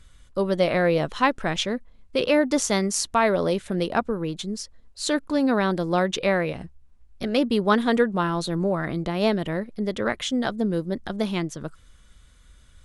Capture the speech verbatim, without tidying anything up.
Over the area of high pressure, the air descends spirally from the upper regions, circling around a large area. It may be one hundred miles or more in diameter in the direction of the movement of the hands of a